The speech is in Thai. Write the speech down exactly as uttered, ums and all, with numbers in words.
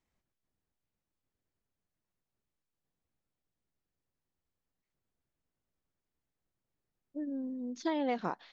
อืมใช่เลยค่ะ